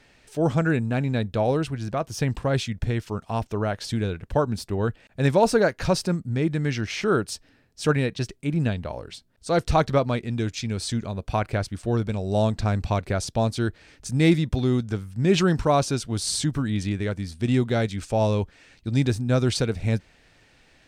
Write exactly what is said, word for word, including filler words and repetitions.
four hundred ninety-nine dollars, which is about the same price you'd pay for an off-the-rack suit at a department store. And they've also got custom made-to-measure shirts starting at just eighty-nine dollars. So I've talked about my Indochino suit on the podcast before. They've been a long-time podcast sponsor. It's navy blue. The measuring process was super easy. They got these video guides you follow. You'll need another set of hands.